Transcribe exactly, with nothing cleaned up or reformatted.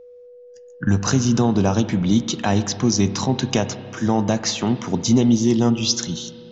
Le président de la République a exposé trente-quatre plans d'action pour dynamiser l'industrie.